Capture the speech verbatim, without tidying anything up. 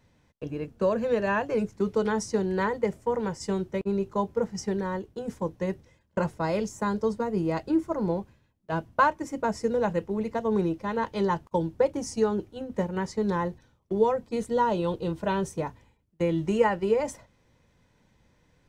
el director general del Instituto Nacional de Formación Técnico Profesional Infotep, Rafael Santos Badía, informó la participación de la República Dominicana en la competición internacional World Kids Lion en Francia del día diez